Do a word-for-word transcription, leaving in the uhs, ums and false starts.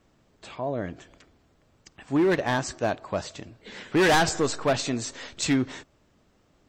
tolerant. If we were to ask that question, if we were to ask those questions to